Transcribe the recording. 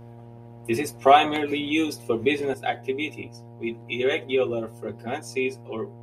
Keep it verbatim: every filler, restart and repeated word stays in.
This is primarily used for business activities with irregular frequencies or